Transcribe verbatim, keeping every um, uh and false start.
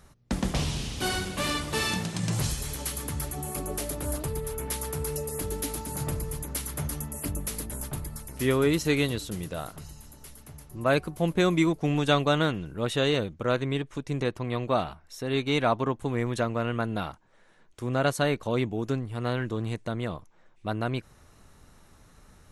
브이오에이 세계뉴스입니다. 마이크 폼페오 미국 국무장관은 러시아의 블라디미르 푸틴 대통령과 세르게이 라브로프 외무장관을 만나 두 나라 사이 거의 모든 현안을 논의했다며 만남이